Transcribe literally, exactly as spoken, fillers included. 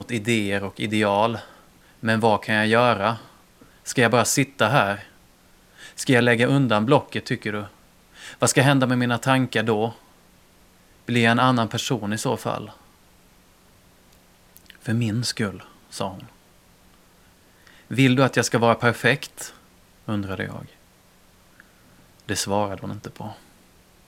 mot idéer och ideal. Men vad kan jag göra? Ska jag bara sitta här? Ska jag lägga undan blocket, tycker du? Vad ska hända med mina tankar då? Blir jag en annan person i så fall? För min skull, sa hon. Vill du att jag ska vara perfekt? Undrade jag. Det svarade hon inte på.